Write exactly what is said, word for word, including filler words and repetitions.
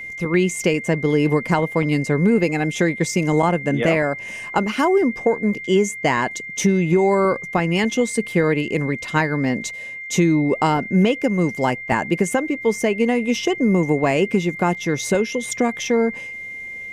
three states, I believe, where Californians are moving, and I'm sure you're seeing a lot of them yeah. there. Um, how important is that to your financial security in retirement to uh, make a move like that? Because some people say, you know, you shouldn't move away because you've got your social structure,